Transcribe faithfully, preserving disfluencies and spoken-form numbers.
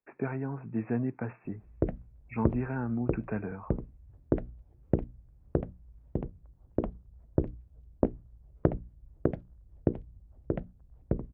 Expérience des années passées. J'en dirai un mot tout à l'heure.